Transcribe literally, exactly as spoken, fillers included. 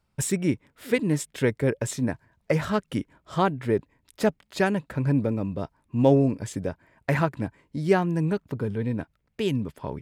ꯃꯁꯤꯒꯤ fitness tracker ꯑꯁꯤꯅ ꯑꯩꯍꯥꯛꯀꯤ ꯍꯥꯔꯠ ꯔꯦꯠ ꯆꯞ ꯆꯥꯅ ꯈꯪꯍꯟꯕ ꯉꯝꯕ ꯃꯋꯣꯡ ꯑꯁꯤꯗ ꯑꯩꯍꯥꯛꯅ ꯌꯥꯝꯅ ꯉꯛꯄꯒ ꯂꯣꯏꯅꯅ ꯄꯦꯟꯕ ꯐꯥꯎꯋꯤ ꯫